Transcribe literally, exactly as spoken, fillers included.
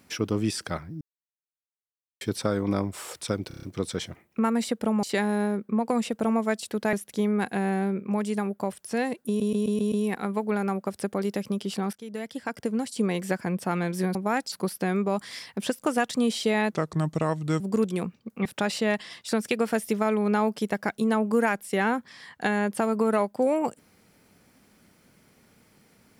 środowiska. Świecają nam w całym tym procesie. Mamy się promować, mogą się promować tutaj wszystkim młodzi naukowcy i w ogóle naukowcy Politechniki Śląskiej. Do jakich aktywności my ich zachęcamy w związku z tym, bo wszystko zacznie się tak naprawdę w grudniu. W czasie Śląskiego Festiwalu Nauki taka inauguracja całego roku.